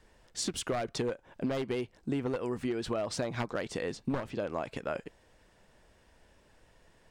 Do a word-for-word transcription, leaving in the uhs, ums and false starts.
subscribe to it, and maybe leave a little review as well saying how great it is. Not if you don't like it though.